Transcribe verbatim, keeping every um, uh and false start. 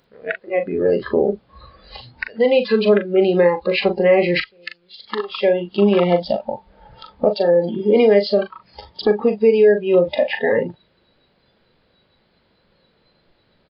I think that'd be really cool. And then need some sort of mini-map or something as you're skating, just to kind of show you, give you a heads up on what's around you. Anyway, so it's my quick video review of Touch Grind.